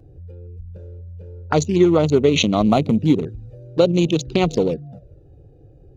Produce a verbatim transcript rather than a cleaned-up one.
I see your reservation on my computer. Let me just cancel it.